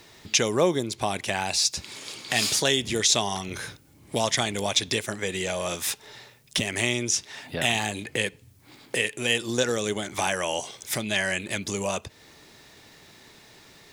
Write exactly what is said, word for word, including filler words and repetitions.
Joe Rogan's podcast and played your song while trying to watch a different video of Cam Hanes, yeah. and it, it it literally went viral from there and, and blew up.